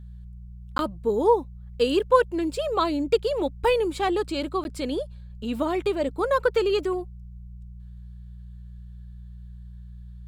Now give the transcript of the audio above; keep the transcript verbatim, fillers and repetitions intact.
అబ్బో! ఎయిర్పోర్ట్ నుంచి మా ఇంటికి ముప్పై నిమిషాల్లో చేరుకోవచ్చని ఇవాల్టి వరకు నాకు తెలియదు.